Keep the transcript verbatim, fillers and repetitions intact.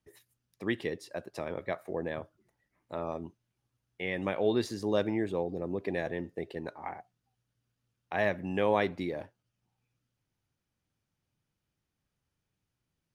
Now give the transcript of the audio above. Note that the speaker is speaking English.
three kids at the time. I've got four now. Um, and my oldest is eleven years old, and I'm looking at him thinking, I, I have no idea